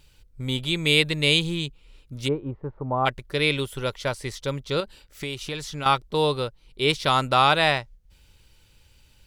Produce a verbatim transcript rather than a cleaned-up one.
मिगी मेद नेईं ही जे इस स्मार्ट घरेलू सुरक्षा सिस्टम च फेशियल शनाखत होग। एह् शानदार ऐ!